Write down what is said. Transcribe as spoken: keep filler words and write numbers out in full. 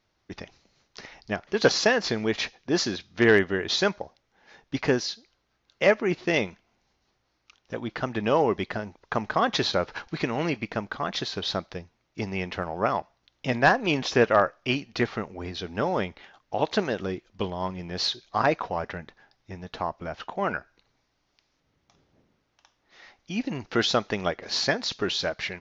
everything. Now, there's a sense in which this is very, very simple, because everything that we come to know or become, become conscious of, we can only become conscious of something in the internal realm. And that means that our eight different ways of knowing ultimately belong in this I quadrant in the top left corner. Even for something like a sense perception,